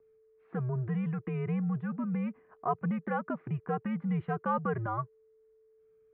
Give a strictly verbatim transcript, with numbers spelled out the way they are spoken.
समुंदरी लुटेरे मूजब में अपने ट्रक अफ्रीका भेजने शा घाबरना।